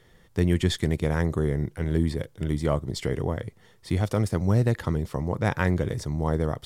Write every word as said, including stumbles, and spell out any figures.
then you're just going to get angry and, and lose it and lose the argument straight away. So you have to understand where they're coming from, what their angle is and why they're upset.